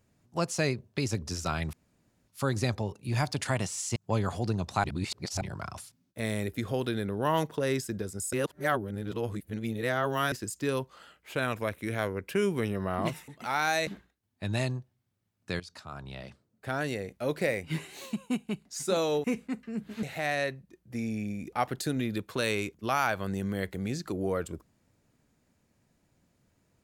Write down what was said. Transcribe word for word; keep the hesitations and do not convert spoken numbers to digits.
Let's say basic design. For example, you have to try to sing while you're holding a plate in your mouth. And if you hold it in the wrong place, it doesn't say out and it all convenient out. It still sounds like you have a tube in your mouth. I and then there's Kanye. Kanye. Okay. So I had the opportunity to play live on the American Music Awards with